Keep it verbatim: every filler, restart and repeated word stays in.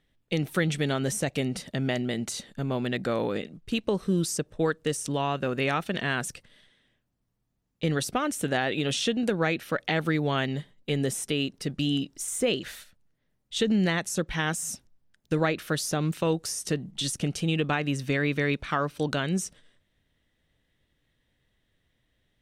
infringement on the Second Amendment a moment ago. People who support this law, though, they often ask, in response to that, you know, shouldn't the right for everyone in the state to be safe, shouldn't that surpass the right for some folks to just continue to buy these very, very powerful guns?